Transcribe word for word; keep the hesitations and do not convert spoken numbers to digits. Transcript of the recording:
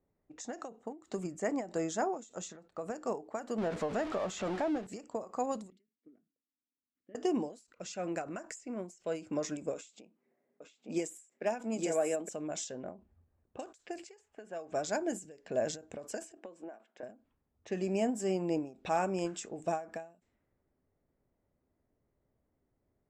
Z biologicznego punktu widzenia dojrzałość ośrodkowego układu nerwowego osiągamy w wieku około dwudziestu lat. Wtedy mózg osiąga maksimum swoich możliwości. Jest sprawnie Jest... działającą maszyną. Po czterdziestce zauważamy zwykle, że procesy poznawcze, czyli między innymi pamięć, uwaga,